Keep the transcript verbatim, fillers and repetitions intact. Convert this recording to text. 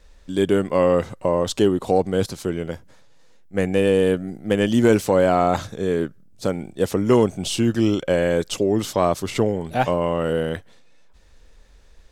lidt øm og, og skæv i kroppen efterfølgende. Men, øh, men alligevel får jeg, øh, sådan, jeg får lånt en cykel af Troels fra Fusion, ja. og... Øh,